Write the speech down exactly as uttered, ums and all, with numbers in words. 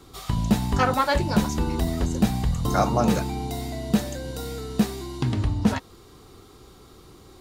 Karma tadi nggak masuk ya? Karma nggak.